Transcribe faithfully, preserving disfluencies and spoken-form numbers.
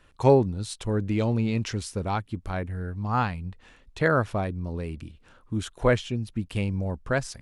Coldness toward the only interest that occupied her mind terrified Milady, whose questions became more pressing.